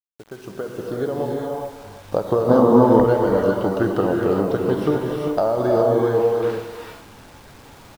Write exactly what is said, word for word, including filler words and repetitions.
Već u petak igramo, tako da nema mnogo vremena za tu pripremu pred utakmicu, ali